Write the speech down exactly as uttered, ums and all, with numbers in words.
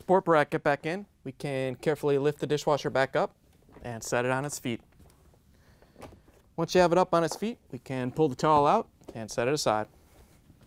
support bracket back in, we can carefully lift the dishwasher back up and set it on its feet. Once you have it up on its feet, we can pull the towel out and set it aside.